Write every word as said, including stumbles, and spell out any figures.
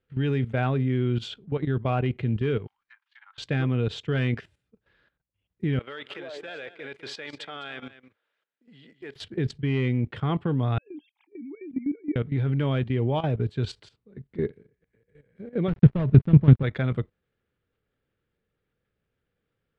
really values what your body can do. Stamina, strength, you know, very kinesthetic, and at the same time, it's it's being compromised. You know, you have no idea why, but just like it, it must have felt at some point like kind of a